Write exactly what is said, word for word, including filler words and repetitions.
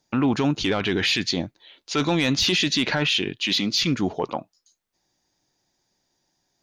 录中提到这个事件，自公元七世纪开始举行庆祝活动。